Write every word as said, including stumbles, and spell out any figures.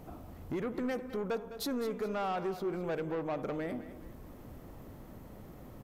ഇരുട്ടിനെ തുടച്ചു നീക്കുന്ന ആദ്യ സൂര്യൻ വരുമ്പോൾ മാത്രമേ